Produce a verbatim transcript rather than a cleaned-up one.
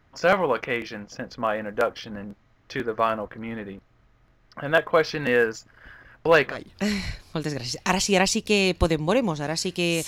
several occasions since my introduction into the vinyl community. And that question is, Blake. Moltes gràcies. Ara sí, ara sí que podem veure-mos, ara sí que